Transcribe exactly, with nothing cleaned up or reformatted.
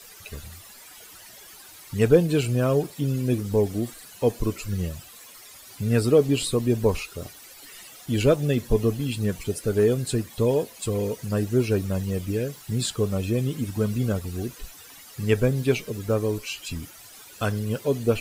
Nie będziesz miał innych bogów oprócz mnie. Nie zrobisz sobie bożka i żadnej podobiznie przedstawiającej to, co najwyżej na niebie, nisko na ziemi i w głębinach wód, nie będziesz oddawał czci, ani nie oddasz